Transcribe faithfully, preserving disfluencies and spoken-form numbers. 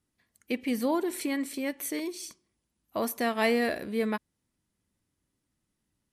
Episode vierundvierzig aus der Reihe Wir machen